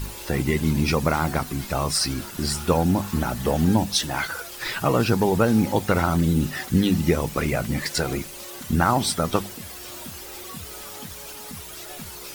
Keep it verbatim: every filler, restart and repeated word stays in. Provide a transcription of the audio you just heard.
V tej dediny žobrák a pýtal si z dom na dom nocľah, ale že bol veľmi otrhaný, nikde ho prijať nechceli. Na ostatok